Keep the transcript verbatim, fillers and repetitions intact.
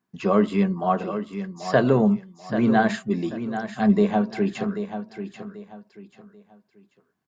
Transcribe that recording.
Georgian model, Salome Vinashvili, and they have three children.